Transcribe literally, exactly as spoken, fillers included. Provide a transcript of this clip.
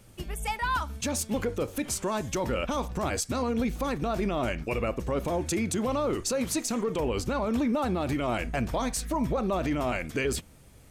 fifty percent off! Just look at the Fitstride jogger. Half price, now only five dollars ninety-nine. What about the Profile T two ten? Save six hundred dollars, now only nine dollars ninety-nine. And bikes from one dollar ninety-nine. There's